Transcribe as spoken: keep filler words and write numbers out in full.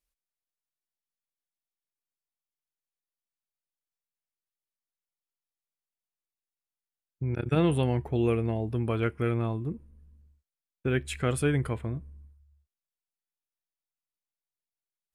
Neden o zaman kollarını aldın, bacaklarını aldın? Direkt çıkarsaydın kafanı.